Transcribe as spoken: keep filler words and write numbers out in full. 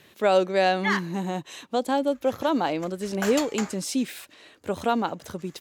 Program. Ja. Wat houdt dat programma in? Want het is een heel intensief programma op het gebied